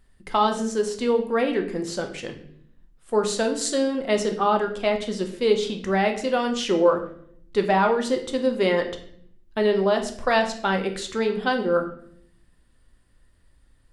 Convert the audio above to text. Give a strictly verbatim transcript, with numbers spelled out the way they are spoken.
causes a still greater consumption. For so soon as an otter catches a fish, he drags it on shore, devours it to the vent, and unless pressed by extreme hunger,